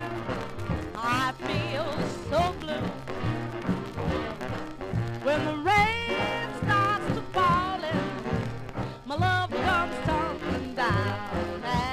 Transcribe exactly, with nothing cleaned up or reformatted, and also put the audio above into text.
I feel so blue when the rain starts to falling. My love comes tumbling down.